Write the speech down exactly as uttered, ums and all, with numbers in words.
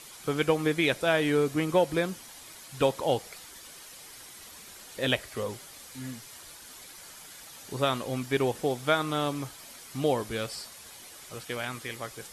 För de vi vet är ju Green Goblin, Doc Ock, Electro. Mm. Och sen om vi då får Venom, Morbius. Det ska vara en till faktiskt.